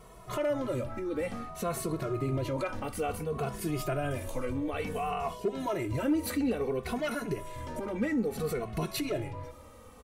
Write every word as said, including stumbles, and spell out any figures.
絡むのよということで早速食べていきましょうか。熱々のがっつりしたラーメン、これうまいわ。ほんまね、やみつきになる頃たまらんで。この麺の太さがバッチリやね。